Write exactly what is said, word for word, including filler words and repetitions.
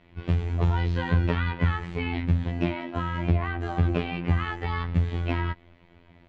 Больше